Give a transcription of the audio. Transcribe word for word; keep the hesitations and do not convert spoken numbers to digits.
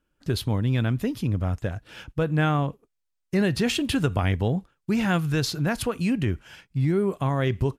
this morning, and I'm thinking about that. But now, in addition to the Bible, we have this, and that's what you do. You are a book